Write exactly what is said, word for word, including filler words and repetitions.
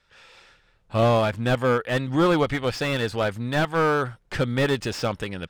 Oh, I've never, and really what people are saying is, well, I've never committed to something in the